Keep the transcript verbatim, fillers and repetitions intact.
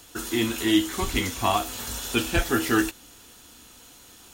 In a cooking pot, the temperature